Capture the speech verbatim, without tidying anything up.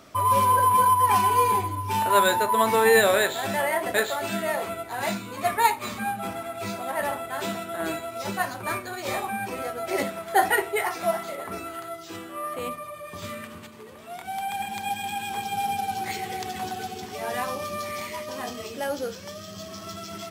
A ver, está tomando video, ¿ves? ¿Ves? A ver, interpret. Póngase la bastante. Ah. No, no tanto video. Ya lo tiene. Sí. Y ahora, aplausos.